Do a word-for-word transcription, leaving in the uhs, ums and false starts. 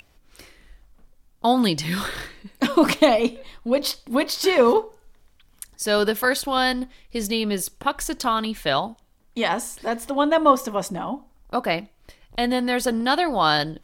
Only two. Okay. Which which two? So the first one, his name is Punxsutawney Phil. Yes, that's the one that most of us know. Okay. And then there's another one